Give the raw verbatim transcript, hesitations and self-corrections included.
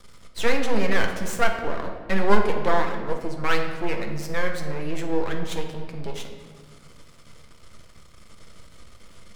Strangely enough, he slept well, and awoke at dawn with his mind clear and his nerves in their usual unshaken condition.